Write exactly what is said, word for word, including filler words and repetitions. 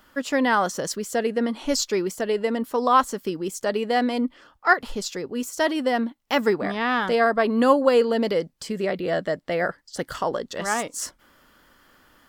literature analysis. We study them in history. We study them in philosophy. We study them in art history. We study them everywhere. Yeah. They are by no way limited to the idea that they are psychologists. Right.